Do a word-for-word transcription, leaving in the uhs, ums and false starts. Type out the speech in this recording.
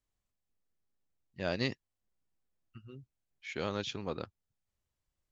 Yani hı hı, şu an açılmadı.